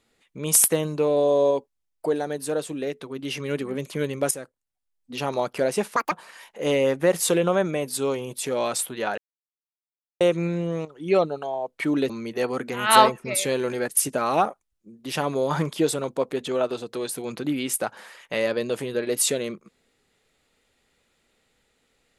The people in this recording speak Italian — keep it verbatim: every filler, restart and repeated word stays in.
mi stendo quella mezz'ora sul letto, quei dieci minuti, quei venti minuti in base a, diciamo, a che ora si è fatta, e verso le nove e mezzo inizio a studiare. Ehm, io non ho più le... mi devo Ah, organizzare in funzione ok. dell'università. Diciamo, anch'io sono un po' più agevolato sotto questo punto di vista, e avendo finito le lezioni